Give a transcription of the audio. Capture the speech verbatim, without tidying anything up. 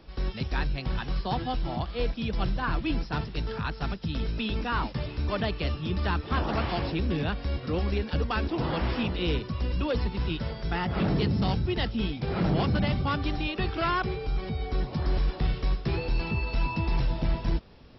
ในการแข่งขันสพท เอ พี Honda วิ่งสามสิบเอ็ดขาสามัคคีปีเก้าก็ได้แก่ทีมจากภาคตะวันออกเฉียงเหนือโรงเรียนอนุบาลทุ่งฝนทีม A ด้วยสถิติ แปดจุดเจ็ดสอง วินาทีขอแสดงความยินดีด้วยครับ